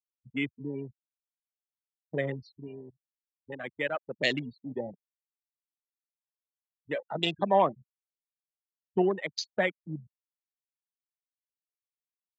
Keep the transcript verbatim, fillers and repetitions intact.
give me, cleanse me. Then I get up, the belly is still there. Yeah, I mean, come on. Don't expect to